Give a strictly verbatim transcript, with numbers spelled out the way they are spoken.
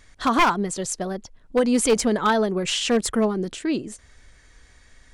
Ha ha, Mister Spilett. What do you say to an island where shirts grow on the trees?